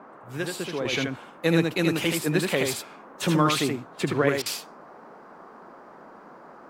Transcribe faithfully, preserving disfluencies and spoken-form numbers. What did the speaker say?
this situation, in the, in the case, in this case, to mercy, to grace.